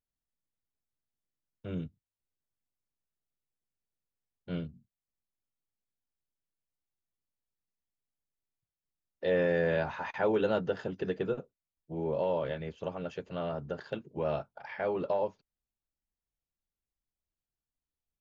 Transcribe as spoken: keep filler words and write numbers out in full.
إمم. إمم. آه، هحاول انا اتدخل كده كده. واه يعني بصراحه انا شايف ان انا هتدخل واحاول اقف